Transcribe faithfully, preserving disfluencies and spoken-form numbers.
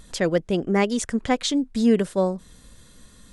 would think Maggie's complexion beautiful.